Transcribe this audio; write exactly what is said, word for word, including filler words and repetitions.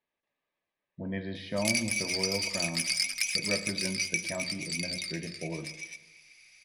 When it is shown with the royal crown, it represents the County Administrative Board.